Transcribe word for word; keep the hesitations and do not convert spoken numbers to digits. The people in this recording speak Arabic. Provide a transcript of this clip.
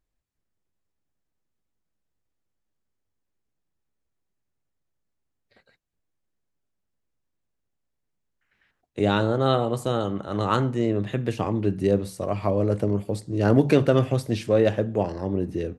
يعني انا مثلا انا عندي ما بحبش عمرو دياب الصراحه ولا تامر حسني، يعني ممكن تامر حسني شويه احبه عن عمرو دياب.